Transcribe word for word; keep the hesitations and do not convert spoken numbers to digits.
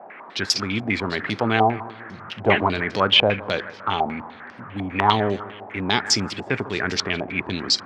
just leave. These are my people now. Don't want any bloodshed, but um, we now, in that scene specifically, understand that Ethan was